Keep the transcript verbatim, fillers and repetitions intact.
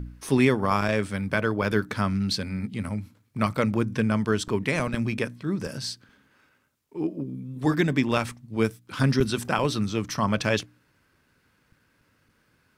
fully arrive and better weather comes and, you know, knock on wood, the numbers go down and we get through this, we're going to be left with hundreds of thousands of traumatized